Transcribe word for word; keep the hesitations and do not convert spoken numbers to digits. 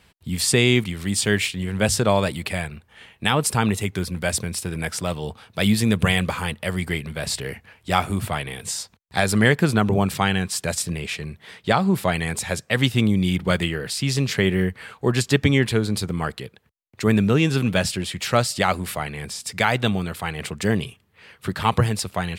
You've saved, you've researched, and you've invested all that you can. Now it's time to take those investments to the next level by using the brand behind every great investor, Yahoo Finance. As America's number one finance destination, Yahoo Finance has everything you need, whether you're a seasoned trader or just dipping your toes into the market. Join the millions of investors who trust Yahoo Finance to guide them on their financial journey. For comprehensive financial